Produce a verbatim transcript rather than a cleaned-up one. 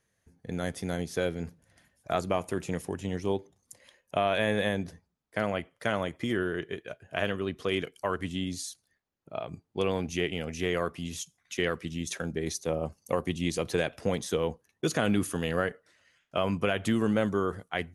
in nineteen ninety-seven. I was about thirteen or fourteen years old. Uh, and and kind of like kind of like Peter, it, I hadn't really played R P Gs, um, let alone J, you know, J R P Gs, J R P Gs, turn-based uh, R P Gs up to that point. So it was kind of new for me, right? Um, but I do remember I